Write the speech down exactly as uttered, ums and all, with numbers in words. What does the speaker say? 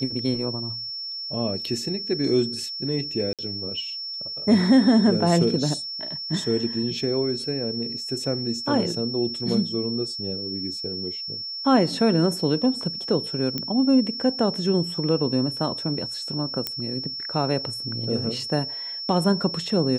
gibi geliyor bana. Aa, kesinlikle bir öz disipline ihtiyacım var. Aa, yani Belki de. sö- söylediğin şey oysa yani istesen de Hayır. istemesen de oturmak zorundasın yani o bilgisayarın başına. Hayır, şöyle nasıl oluyor biliyor musun? Tabii ki de oturuyorum ama böyle dikkat dağıtıcı unsurlar oluyor. Mesela atıyorum bir atıştırmalık alasım geliyor, gidip bir kahve yapasım Hı geliyor. hı. İşte bazen kapışı alıyor.